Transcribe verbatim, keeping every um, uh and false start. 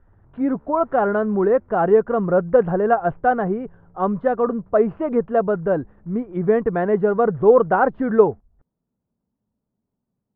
किरकोळ कारणांमुळे कार्यक्रम रद्द झालेला असतानाही आमच्याकडून पैसे घेतल्याबद्दल मी इव्हेंट मॅनेजरवर जोरदार चिडलो.